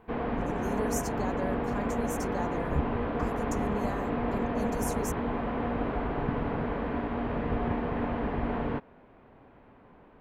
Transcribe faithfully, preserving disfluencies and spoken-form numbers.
leaders together, countries together, academia and industries.